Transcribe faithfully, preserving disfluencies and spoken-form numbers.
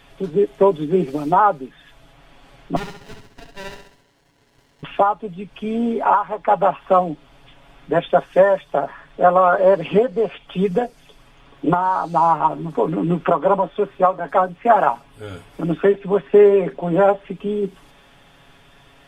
todos esmanados, o fato de que a arrecadação desta festa ela é revertida na, na, no, no programa social da Casa do Ceará. É. Eu não sei se você conhece que